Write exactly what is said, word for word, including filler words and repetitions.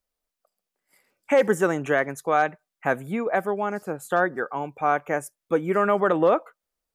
Hey Brazilian Dragon Squad, have you ever wanted to start your own podcast but you don't know where to look?